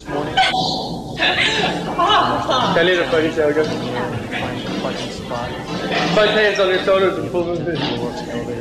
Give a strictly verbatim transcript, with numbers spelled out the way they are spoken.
Morning. I need a funny yoga. Find a fucking spot. Put hands on your shoulders and pull them through.